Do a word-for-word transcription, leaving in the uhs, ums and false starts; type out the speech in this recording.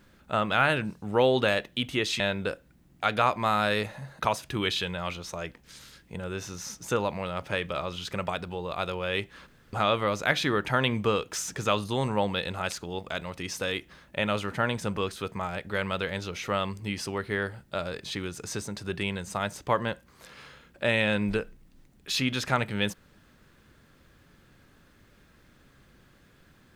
Um, I had enrolled at E T S U, and I got my cost of tuition, and I was just like, you know, this is still a lot more than I pay, but I was just going to bite the bullet either way. However, I was actually returning books because I was dual enrollment in high school at Northeast State, and I was returning some books with my grandmother, Angela Schrum, who used to work here. Uh, she was assistant to the dean in science department, and she just kind of convinced me